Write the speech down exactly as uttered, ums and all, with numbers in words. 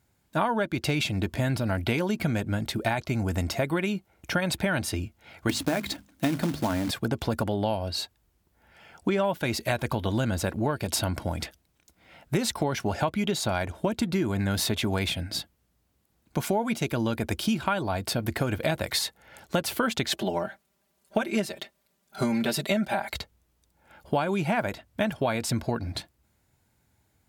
Our reputation depends on our daily commitment to acting with integrity, transparency, respect, and compliance with applicable laws. We all face ethical dilemmas at work at some point. This course will help you decide what to do in those situations. Before we take a look at the key highlights of the Code of Ethics, let's first explore: what is it? Whom does it impact? Why we have it, and why it's important.